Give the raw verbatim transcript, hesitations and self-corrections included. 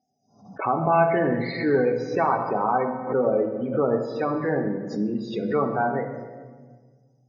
唐巴镇是下辖的一个乡镇级行政单位。